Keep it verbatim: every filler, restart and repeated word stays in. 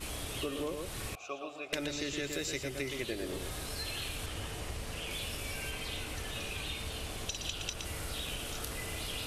করব সবুজ এখানে শেষ হয়েছে সেখান থেকে কেটে নেব